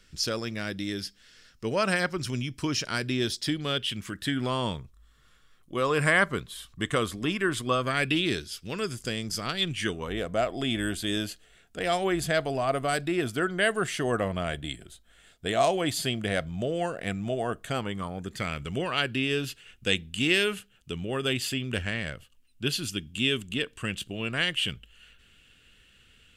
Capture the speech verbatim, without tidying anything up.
selling ideas. But what happens when you push ideas too much and for too long? Well, it happens because leaders love ideas. One of the things I enjoy about leaders is they always have a lot of ideas. They're never short on ideas. They always seem to have more and more coming all the time. The more ideas they give, the more they seem to have. This is the give-get principle in action.